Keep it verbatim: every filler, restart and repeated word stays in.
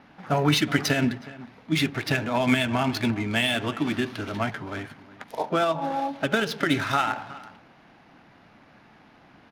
Oh, we should pretend, we should pretend, oh man, Mom's gonna be mad. Look what we did to the microwave. Well, I bet it's pretty hot.